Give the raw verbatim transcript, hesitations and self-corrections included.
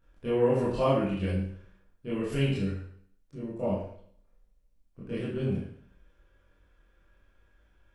They were overclouded again. They were fainter. They were gone. But they had been there.